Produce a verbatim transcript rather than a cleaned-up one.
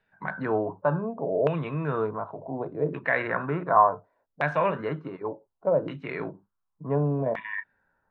Mặc dù tính của những người mà phục vụ vị với chua cay thì ông biết rồi, đa số là dễ chịu, rất là dễ chịu, nhưng mà